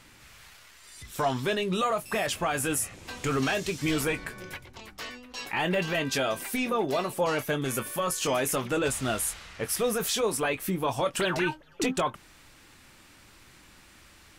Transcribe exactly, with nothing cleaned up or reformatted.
From winning lot of cash prizes to romantic music and adventure, Fever one oh four F M is the first choice of the listeners. Exclusive shows like Fever Hot twenty, TikTok